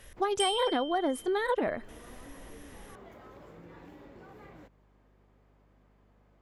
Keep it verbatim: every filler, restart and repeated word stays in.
Why, Diana, what is the matter?